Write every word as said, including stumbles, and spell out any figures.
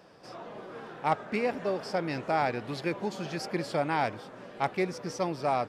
A perda orçamentária dos recursos discricionários, aqueles que são usados